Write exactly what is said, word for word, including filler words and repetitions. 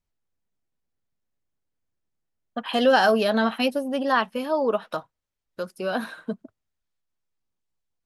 طب حلوة قوي، انا محمية وسط دجلة عارفاها ورحتها. شفتي بقى؟